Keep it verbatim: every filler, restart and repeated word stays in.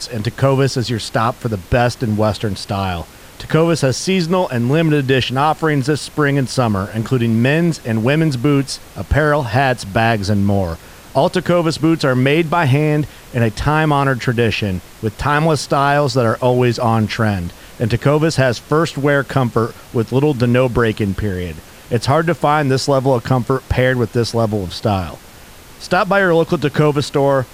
and Tecovas is your stop for the best in Western style. Tecovas has seasonal and limited edition offerings this spring and summer, including men's and women's boots, apparel, hats, bags, and more. All Tecovas boots are made by hand in a time-honored tradition with timeless styles that are always on trend. And Tecovas has first wear comfort with little to no break-in period. It's hard to find this level of comfort paired with this level of style. Stop by your local Tecovas store